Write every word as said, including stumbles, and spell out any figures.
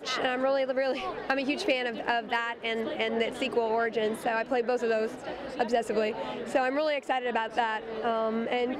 And I'm really, really, I'm a huge fan of, of that and, and the sequel Origins, so I played both of those obsessively. So I'm really excited about that. Um, and